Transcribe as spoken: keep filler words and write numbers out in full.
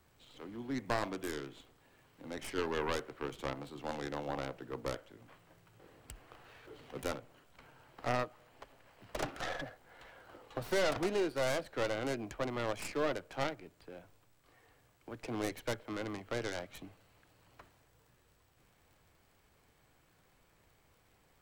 So you lead bombardiers and make sure we're right the first time. This is one we don't want to have to go back to. Lieutenant. Uh, well, sir, if we lose our escort one hundred twenty miles short of target, uh, what can we expect from enemy freighter action?